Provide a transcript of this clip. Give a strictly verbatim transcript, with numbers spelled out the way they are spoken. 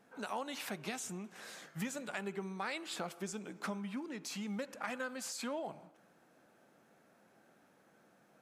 Auch nicht vergessen, wir sind eine Gemeinschaft, wir sind eine Community mit einer Mission.